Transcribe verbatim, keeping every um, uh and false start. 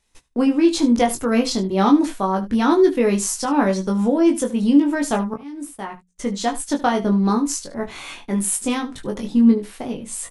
We reach in desperation beyond the fog, beyond the very stars. The voids of the universe are ransacked to justify the monster and stamped with a human face.